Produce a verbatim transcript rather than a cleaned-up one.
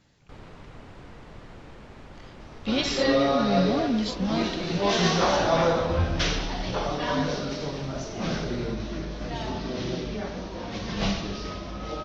Песня «Луна не знает пути».